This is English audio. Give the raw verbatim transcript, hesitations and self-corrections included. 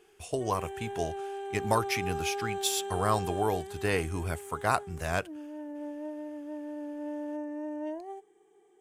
whole lot of people get marching in the streets around the world today who have forgotten that.